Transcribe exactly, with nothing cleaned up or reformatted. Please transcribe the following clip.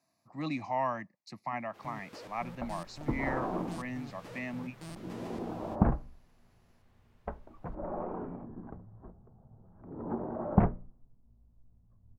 really hard to find our clients. A lot of them are spare, our friends, our family.